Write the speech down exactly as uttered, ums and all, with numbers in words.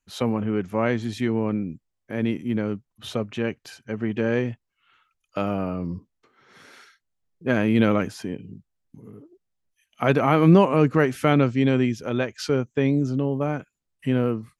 someone who advises you on any, you know, subject every day. Um, yeah, you know, like, see, I, I'm not a great fan of, you know, these Alexa things and all that, you know,